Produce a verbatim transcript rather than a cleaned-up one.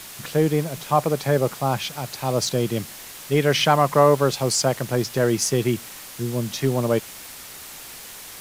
including a top-of-the-table clash at Tallaght Stadium. Leaders Shamrock Rovers host second place Derry City, who won two one away.